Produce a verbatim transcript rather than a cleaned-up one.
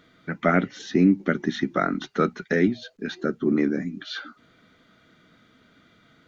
Reparts cinc participants, tots ells estatunidencs.